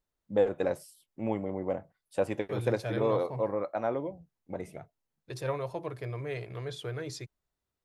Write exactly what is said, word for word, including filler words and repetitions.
vértela, es muy, muy, muy buena. O sea, si te Pues gusta le el echaré un estilo ojo. horror análogo, buenísima. Le echaré un ojo porque no me, no me suena y sí.